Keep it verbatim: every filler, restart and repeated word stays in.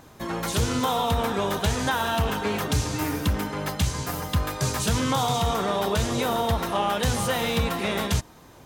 Tomorrow then I'll be with you. Tomorrow when your heart is aching.